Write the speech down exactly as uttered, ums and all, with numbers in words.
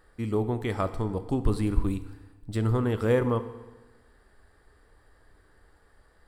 لوگوں کے ہاتھوں وقوع پذیر ہوئی جنہوں نے غیر